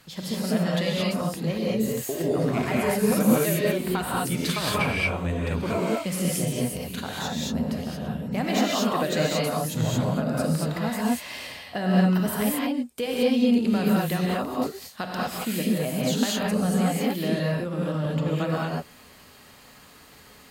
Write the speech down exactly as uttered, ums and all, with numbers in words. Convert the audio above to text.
Ich habe sie von einer J J Playlist. Oh, also es muss irgendwie passen. Die tragischen Momente. Es ist sehr, sehr tragische Momente. Wir haben ja schon oft über J J gesprochen bei unserem Podcast. Ähm, aber es ist eine derjenigen, die immer wieder kommt, hat auch viele Fans, schreibt uns immer sehr, sehr viele Hörerinnen und Hörer.